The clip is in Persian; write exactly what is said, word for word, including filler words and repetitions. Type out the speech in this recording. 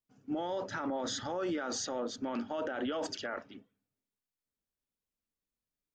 ما تماسهایی از سازمانها دریافت کردیم.